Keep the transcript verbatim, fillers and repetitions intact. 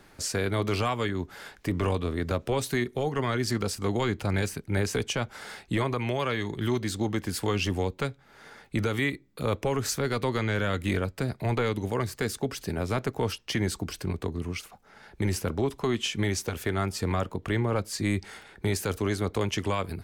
se ne održavaju ti brodovi, da postoji ogroman rizik da se dogodi ta nesreća i onda moraju ljudi izgubiti svoje živote i da vi povrh svega toga ne reagirate, onda je odgovornost te skupštine. A znate ko čini skupštinu tog društva? Ministar Butković, ministar financija Marko Primorac i ministar turizma Tonči Glavina.